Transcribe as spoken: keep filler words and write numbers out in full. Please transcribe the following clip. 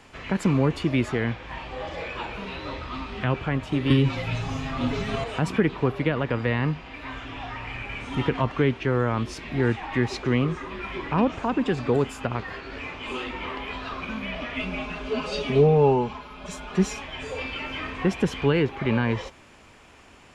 Got some more T Vs here. Alpine T V. That's pretty cool. If you got like a van, you could upgrade your um your your screen. I would probably just go with stock. Whoa, this this, this display is pretty nice.